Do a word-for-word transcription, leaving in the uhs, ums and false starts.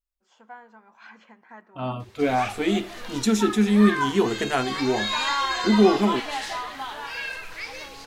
吃饭上面花钱太多啊、呃，对啊，所以你就是就是因为你有了更大的欲望。如果我看我。